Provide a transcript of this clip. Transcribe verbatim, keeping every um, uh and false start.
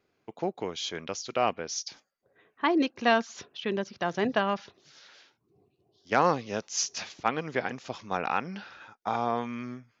Oh, Coco, schön, dass du da bist. Hi Niklas, schön, dass ich da sein darf. Ja, jetzt fangen wir einfach mal an. Ähm